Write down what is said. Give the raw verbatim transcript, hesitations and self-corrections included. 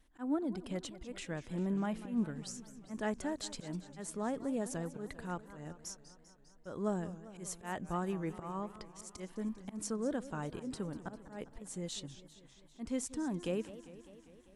I wanted to catch a picture of him in my fingers, and I touched him as lightly as I would cobwebs. But lo, his fat body revolved, stiffened, and solidified into an upright position, and his tongue gave